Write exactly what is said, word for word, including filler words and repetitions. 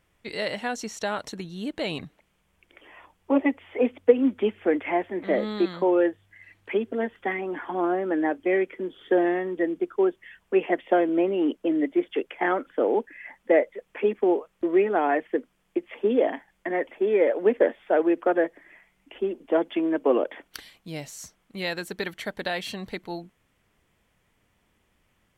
How's your start to the year been? Well, it's it's been different, hasn't it? Mm. Because people are staying home and they're very concerned, and because we have so many in the district council, that people realise that it's here and it's here with us. So we've got to keep dodging the bullet. Yes. Yeah, there's a bit of trepidation. People